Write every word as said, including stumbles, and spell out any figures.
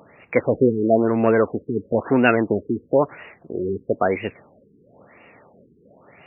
que se sigue andando en un modelo fiscal profundamente injusto, y este país es